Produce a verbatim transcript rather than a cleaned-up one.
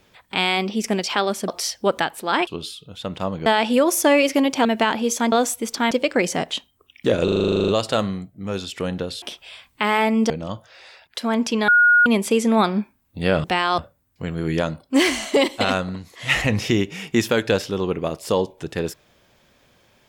and he's going to tell us about what that's like. This was some time ago. Uh, he also is going to tell him about his scientific, this time scientific research. Yeah, last time Moses joined us. And twenty nineteen in season one. Yeah. About when we were young. um, and he, he spoke to us a little bit about SALT, the telescope.